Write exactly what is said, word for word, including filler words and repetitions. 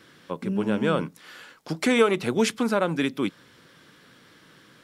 그게 뭐냐면 음. 국회의원이 되고 싶은 사람들이 또